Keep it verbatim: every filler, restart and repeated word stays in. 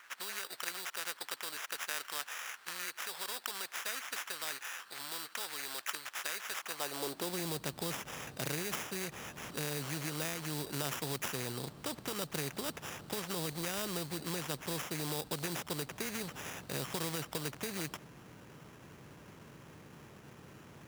Існує Українська греко-католицька церква. І цього року ми цей фестиваль вмонтовуємо, чи в цей фестиваль вмонтовуємо також риси е, ювілею нашого чину. Тобто, наприклад, кожного дня ми, ми запрошуємо один з колективів, е, хорових колективів,